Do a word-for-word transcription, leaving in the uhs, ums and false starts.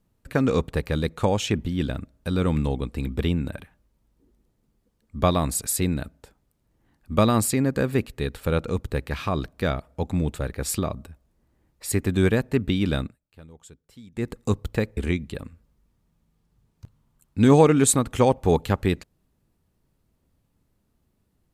kan du upptäcka läckage i bilen eller om någonting brinner. Balanssinnet. Balanssinnet är viktigt för att upptäcka halka och motverka sladd. Sitter du rätt i bilen kan du också tidigt upptäcka ryggen. Nu har du lyssnat klart på kapitel